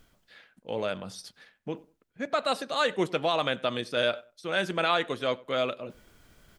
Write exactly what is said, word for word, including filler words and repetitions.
olemassa. Mutta hypätään sitten aikuisten valmentamiseen. Sun ensimmäinen aikuisjoukko oli